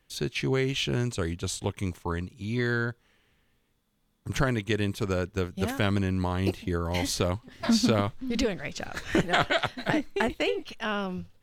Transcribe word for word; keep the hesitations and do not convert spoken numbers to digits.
situations? Are you just looking for an ear? I'm trying to get into the, the, yeah. the feminine mind here also. So you're doing a great job. No, I, I think um,